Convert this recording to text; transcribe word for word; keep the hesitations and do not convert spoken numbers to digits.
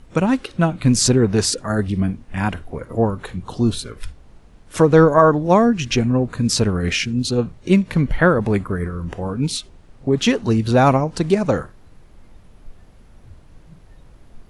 But I cannot consider this argument adequate or conclusive, for there are large general considerations of incomparably greater importance, which it leaves out altogether.